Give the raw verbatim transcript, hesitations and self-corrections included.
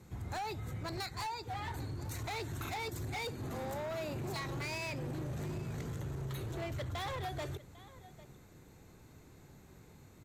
ơi mình nè ơi ơi ơi ơi ôi chẳng men chui bật tớ đâu